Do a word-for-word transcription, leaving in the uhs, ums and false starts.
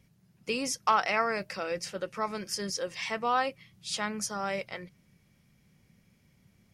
These are area codes for the provinces of Hebei, Shanxi and